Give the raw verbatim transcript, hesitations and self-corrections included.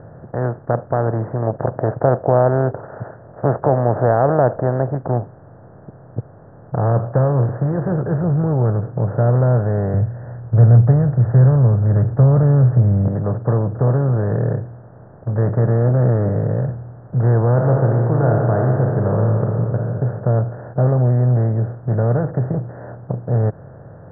está padrísimo porque es tal cual, pues como se habla aquí en México. Adaptado, sí, eso es, eso es muy bueno. O sea, habla de del empeño que hicieron los directores y los productores de, de querer eh, llevar la película al país al que la van a presentar. Está, habla muy bien de ellos y la verdad es que sí. Eh,